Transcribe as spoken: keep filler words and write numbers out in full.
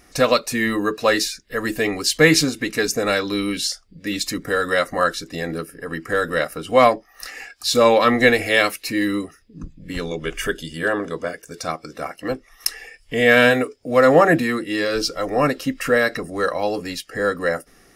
tell it to replace everything with spaces, because then I lose these two paragraph marks at the end of every paragraph as well. So I'm going to have to be a little bit tricky here. I'm going to go back to the top of the document. And what I want to do is I want to keep track of where all of these paragraph